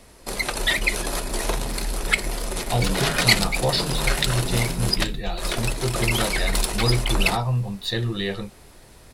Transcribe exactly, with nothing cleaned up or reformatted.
Aufgrund seiner Forschungsaktivitäten gilt er als Mitbegründer der molekularen und zellulären